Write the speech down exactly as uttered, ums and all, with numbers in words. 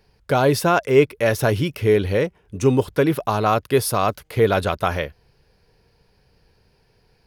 کائسا ایک ایسا ہی کھیل ہے جو مختلف آلات کے ساتھ کھیلا جاتا ہے۔